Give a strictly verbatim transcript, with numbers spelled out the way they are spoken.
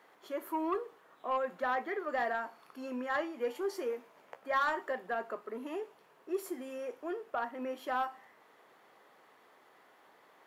chiffon और georgette वगैरह कीमियाई रेशों से तैयार करदा कपड़े हैं, इसलिए उन पर हमेशा